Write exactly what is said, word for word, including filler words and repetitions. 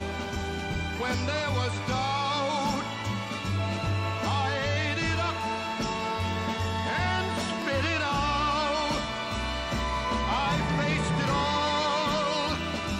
When there was doubt, I ate it up and spit it out. I faced it all